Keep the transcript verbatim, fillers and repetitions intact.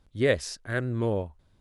Yes, and more.